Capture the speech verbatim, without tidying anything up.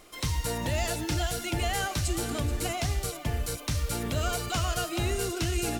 There's nothing else to compare. The thought of you leaving